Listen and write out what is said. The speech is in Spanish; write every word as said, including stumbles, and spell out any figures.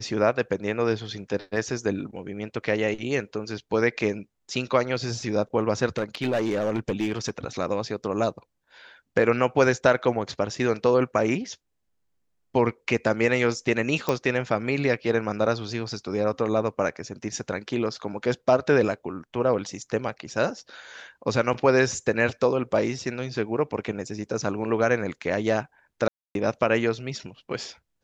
ciudad dependiendo de sus intereses, del movimiento que hay ahí. Entonces puede que en cinco años esa ciudad vuelva a ser tranquila y ahora el peligro se trasladó hacia otro lado. Pero no puede estar como esparcido en todo el país porque también ellos tienen hijos, tienen familia, quieren mandar a sus hijos a estudiar a otro lado para que sentirse tranquilos, como que es parte de la cultura o el sistema quizás. O sea, no puedes tener todo el país siendo inseguro porque necesitas algún lugar en el que haya tranquilidad para ellos mismos, pues.